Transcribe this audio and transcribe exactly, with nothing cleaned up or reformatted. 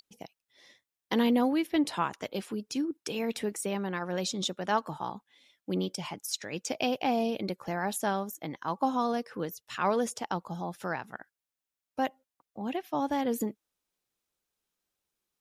And I know we've been taught that if we do dare to examine our relationship with alcohol, we need to head straight to A A and declare ourselves an alcoholic who is powerless to alcohol forever. But what if all that isn't